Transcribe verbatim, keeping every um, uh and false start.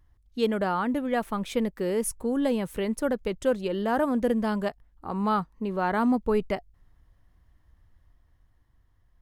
என்னோட ஆண்டு விழா ஃபங்ஷனுக்கு ஸ்கூல்ல என் ஃபிரண்ட்ஸோட பெற்றோர் எல்லாரும் வந்திருந்தாங்க. அம்மா, நீ வராம போயிட்ட.